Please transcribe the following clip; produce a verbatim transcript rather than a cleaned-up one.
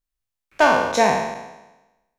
到站。